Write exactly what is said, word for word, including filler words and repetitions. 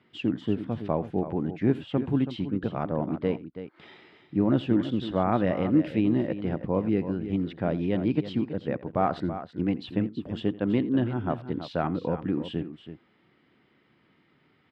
undersøgelse fra fagforbundet Djøf, som Politikken beretter om i dag. I undersøgelsen svarer hver anden kvinde, at det har påvirket hendes karriere negativt at være på barsel, imens femten procent af mændene har haft den samme oplevelse.